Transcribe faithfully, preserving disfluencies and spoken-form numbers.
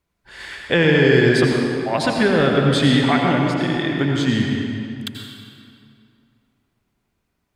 Øh, som også bliver, hvad kan man sige, har en eller anden, hvad kan man sige